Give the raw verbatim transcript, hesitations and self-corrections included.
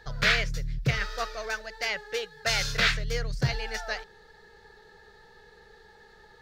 Bastard, can't fuck around with that big bad dress. A little silent is the